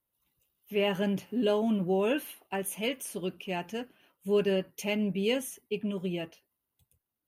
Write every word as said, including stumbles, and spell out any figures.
Während Lone Wolf als Held zurückkehrte, wurde Ten Beers ignoriert.